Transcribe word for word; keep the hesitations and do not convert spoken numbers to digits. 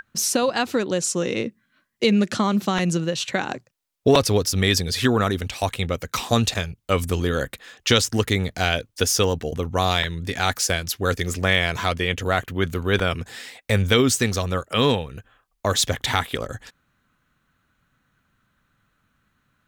so effortlessly in the confines of this track. Well, that's what's amazing is here we're not even talking about the content of the lyric, just looking at the syllable, the rhyme, the accents, where things land, how they interact with the rhythm. And those things on their own are spectacular.